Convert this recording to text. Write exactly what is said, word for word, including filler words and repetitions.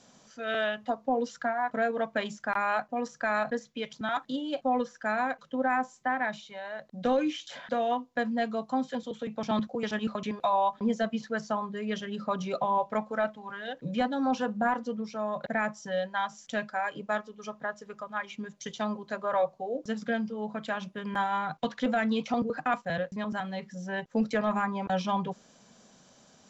to Polska proeuropejska, Polska bezpieczna i Polska, która stara się dojść do pewnego konsensusu i porządku, jeżeli chodzi o niezawisłe sądy, jeżeli chodzi o prokuratury. Wiadomo, że bardzo dużo pracy nas czeka i bardzo dużo pracy wykonaliśmy w przeciągu tego roku, ze względu chociażby na odkrywanie ciągłych afer związanych z funkcjonowaniem rządów